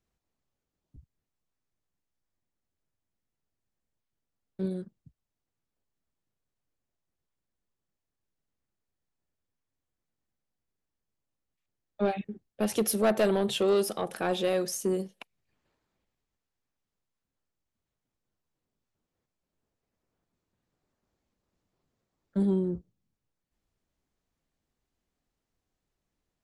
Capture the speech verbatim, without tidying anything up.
Mm. Ouais. Parce que tu vois tellement de choses en trajet aussi. Mhm.